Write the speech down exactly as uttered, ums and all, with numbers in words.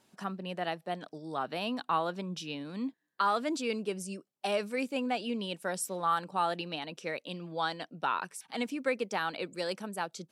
company that I've been loving, Olive and June. Olive and June gives you everything that you need for a salon quality manicure in one box. And if you break it down, it really comes out to